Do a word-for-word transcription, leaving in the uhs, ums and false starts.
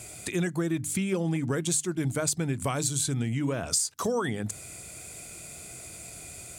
The integrated fee-only registered investment advisors in the U S, Corient,